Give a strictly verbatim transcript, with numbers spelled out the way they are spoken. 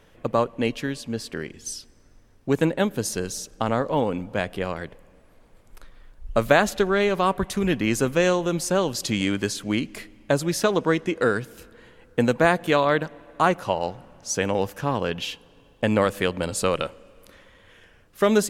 about nature's mysteries, with an emphasis on our own backyard. A vast array of opportunities avail themselves to you this week as we celebrate the Earth in the backyard I call Saint Olaf College in Northfield, Minnesota. From this